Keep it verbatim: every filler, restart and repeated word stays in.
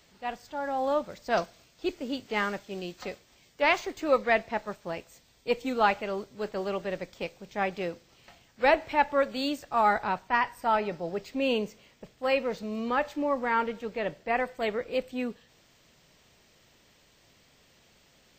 You've got to start all over. So keep the heat down if you need to. Dash or two of red pepper flakes, if you like it a, with a little bit of a kick, which I do. Red pepper, these are uh, fat soluble, which means the flavor is much more rounded. You'll get a better flavor if you